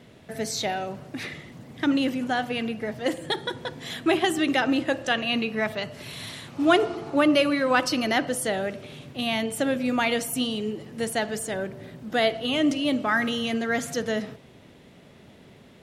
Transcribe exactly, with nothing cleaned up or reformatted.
Griffith Show. How many of you love Andy Griffith? My husband got me hooked on Andy Griffith. One one day we were watching an episode, and some of you might have seen this episode, but Andy and Barney and the rest of the